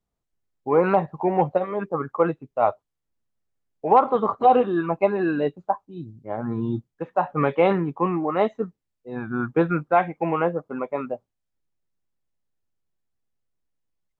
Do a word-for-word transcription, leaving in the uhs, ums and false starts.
وانك تكون مهتم انت بالكواليتي بتاعته. وبرضه تختار المكان اللي تفتح فيه، يعني تفتح في مكان يكون مناسب، البيزنس بتاعك يكون مناسب في المكان ده.